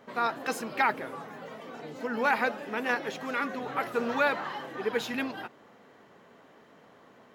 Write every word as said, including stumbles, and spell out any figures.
قسم كعكة، وكل واحد معناها شكون عنده أكثر نواب اللي باش يلم